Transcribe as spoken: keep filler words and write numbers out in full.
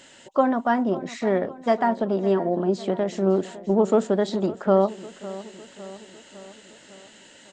个人的观点是在大学里面，我们学的是，如果说学的是理科，